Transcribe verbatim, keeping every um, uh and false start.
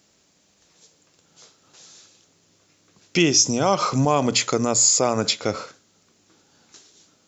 песня ах мамочка на саночках